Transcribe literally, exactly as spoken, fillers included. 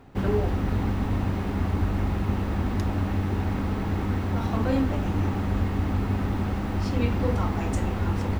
ลูกแล้วเขาก็ยังเป็นอย่างนี้ชีวิตกูต่อไปจะมีความสุข